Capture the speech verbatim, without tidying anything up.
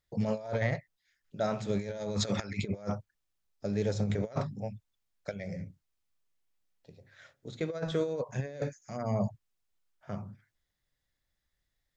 वो मंगवा रहे हैं। डांस वगैरह वो सब हल्दी के बाद, हल्दी रस्म के बाद वो कर लेंगे। ठीक है। उसके बाद जो है, हाँ हाँ